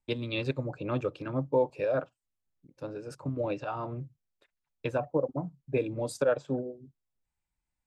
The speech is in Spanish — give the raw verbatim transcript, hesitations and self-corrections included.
Y el niño dice como que no, yo aquí no me puedo quedar. Entonces es como esa, mm, esa forma de él mostrar su,